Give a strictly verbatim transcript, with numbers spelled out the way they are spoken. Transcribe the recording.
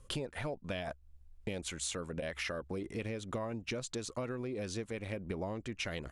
Can't help that, answered Servadac sharply. It has gone just as utterly as if it had belonged to China.